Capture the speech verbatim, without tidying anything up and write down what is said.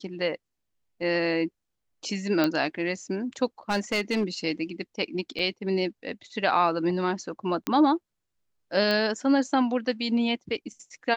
şekilde e, çizim, özellikle resim çok hani sevdiğim bir şeydi. Gidip teknik eğitimini e, bir süre aldım. Üniversite okumadım ama e, sanırsam burada bir niyet ve istikrar